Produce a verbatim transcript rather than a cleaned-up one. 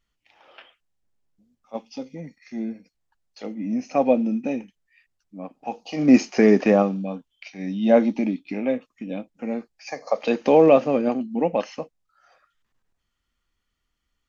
갑자기 그 저기 인스타 봤는데 막 버킷리스트에 대한 막 그 이야기들이 있길래 그냥 그래 생- 갑자기 떠올라서 그냥 물어봤어.